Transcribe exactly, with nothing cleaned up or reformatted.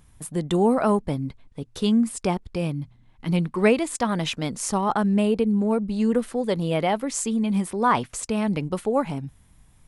As the door opened, the king stepped in, and in great astonishment saw a maiden more beautiful than he had ever seen in his life standing before him.